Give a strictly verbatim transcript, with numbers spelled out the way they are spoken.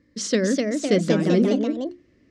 Sir, Sir said Diamond.